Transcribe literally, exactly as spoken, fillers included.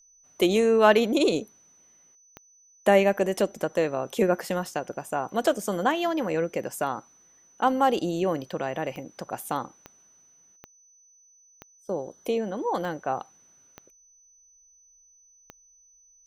っていう割に、大学でちょっと例えば休学しましたとかさ、まあちょっとその内容にもよるけどさ、あんまりいいように捉えられへんとかさ、そうっていうのもなんか